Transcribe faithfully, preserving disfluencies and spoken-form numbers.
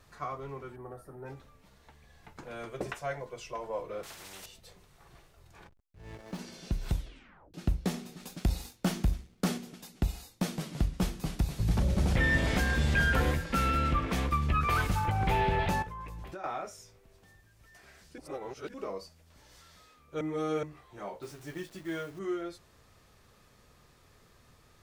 Kabeln oder wie man das dann nennt, äh, wird sich zeigen, ob das schlau war oder nicht. Das sieht schon gut aus. Ähm, äh, ja, ob das jetzt die richtige Höhe ist,